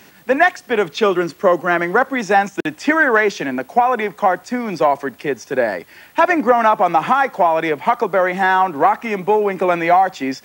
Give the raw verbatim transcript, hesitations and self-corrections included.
The next bit of children's programming represents the deterioration in the quality of cartoons offered kids today. Having grown up on the high quality of Huckleberry Hound, Rocky and Bullwinkle and the Archies,